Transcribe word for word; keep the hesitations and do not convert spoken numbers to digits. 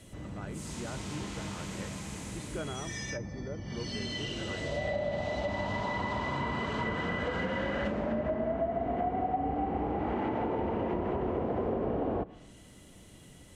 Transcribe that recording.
عقائد سیاسی جہاد ہے جس کا نام سیکولر پروگریسو رائٹ ہے۔